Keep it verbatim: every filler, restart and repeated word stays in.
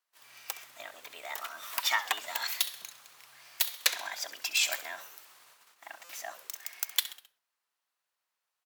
They don't need to be that long. I'll chop these off. I don't want it to be too short now. I don't think so.